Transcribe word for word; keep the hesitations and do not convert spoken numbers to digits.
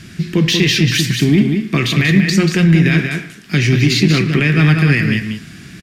pot ser substituït pels mèrits del candidat a judici del ple de l'Acadèmia.